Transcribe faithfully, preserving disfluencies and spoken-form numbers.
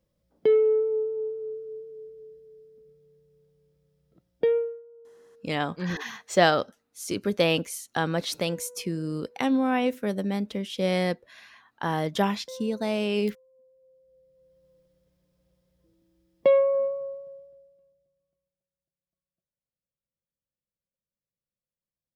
You know, mm-hmm. so super thanks. Uh, much thanks to Emroy for the mentorship, uh, Josh Keeley.